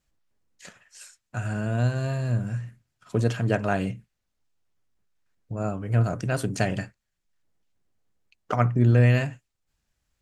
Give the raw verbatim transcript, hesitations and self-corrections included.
อ่าคุณจะทำอย่างไรว้าวเป็นคำถามที่น่าสนใจนะก่อนอื่นเลยนะ